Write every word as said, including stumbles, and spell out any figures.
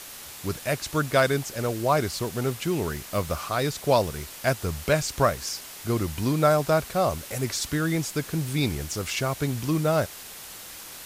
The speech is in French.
with expert guidance and a wide assortment of jewelry of the highest quality at the best price. Go to Blue Nile dot com and experience the convenience of shopping Blue Nile.